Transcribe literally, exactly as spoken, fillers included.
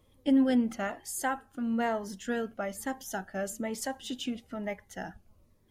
In winter, sap from wells drilled by sapsuckers may substitute for nectar.